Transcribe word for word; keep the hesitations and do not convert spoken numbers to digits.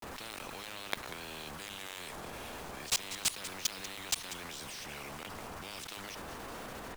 da oyun olarak e, belli bir şey gösterdi, mücadeleyi gösterdiğimizi düşünüyorum ben. Bu hafta